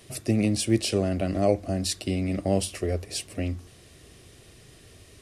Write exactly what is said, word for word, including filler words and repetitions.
Rafting in Switzerland and alpine skiing in Austria this spring.